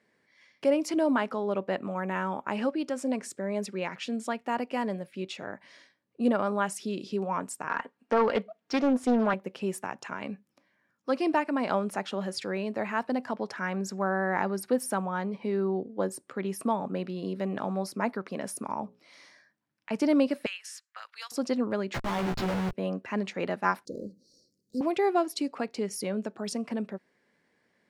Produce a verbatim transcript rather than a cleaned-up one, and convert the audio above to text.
Getting to know Michael a little bit more now, I hope he doesn't experience reactions like that again in the future, you know, unless he, he wants that, though it didn't seem like the case that time. Looking back at my own sexual history, there have been a couple times where I was with someone who was pretty small, maybe even almost micropenis small. I didn't make a face, but we also didn't really try to do anything penetrative after. I wonder if I was too quick to assume the person couldn't perform.